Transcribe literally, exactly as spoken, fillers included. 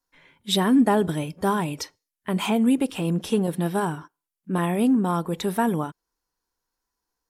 Jeanne d'Albret died, and Henry became King of Navarre, marrying Margaret of Valois.